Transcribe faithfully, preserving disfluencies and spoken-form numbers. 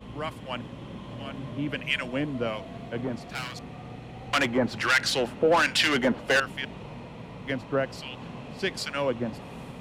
rough one, one even in a win though against Taos, one against Drexel, four and two against Fairfield, against Drexel, six and zero against